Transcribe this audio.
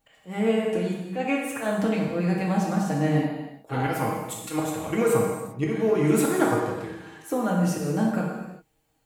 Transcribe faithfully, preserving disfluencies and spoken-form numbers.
えーと、いっかげつかんとにかく追いかけ回しましたね。これ皆さん知ってました？有森さん、入部を許されなかったっていう。そうなんですよ。なんか、